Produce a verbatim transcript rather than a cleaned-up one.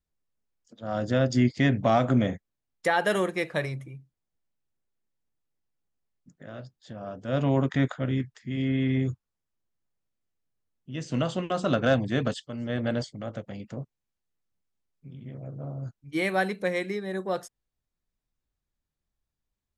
राजा जी के बाग में। चादर ओढ़ के खड़ी थी। यार चादर ओढ़ के खड़ी थी। ये सुना सुना सा लग रहा है मुझे, बचपन में मैंने सुना था कहीं तो। ये वाला। ये वाली पहेली मेरे को अक्सर